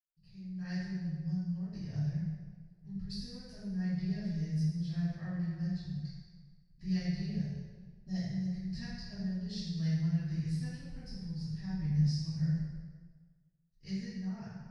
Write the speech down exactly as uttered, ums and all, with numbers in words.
became neither the one nor the other, in pursuance of an idea of his which I have already mentioned, the idea that in the contempt of ambition lay one of the essential principles of happiness on earth. Is it not?